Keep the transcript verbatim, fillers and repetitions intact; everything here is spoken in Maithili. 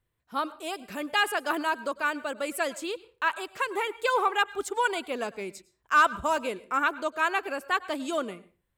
हम एक घण्टासँ गहनाक दोकान पर बैसल छी आ एखन धरि क्यौ हमरा पुछबो नहि कयलक अछि। आब भऽ गेल, अहाँक दोकानक रस्ता कहियो नहि।